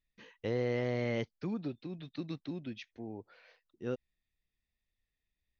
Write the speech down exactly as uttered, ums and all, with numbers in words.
É, tudo, tudo, tudo, tudo. Tipo,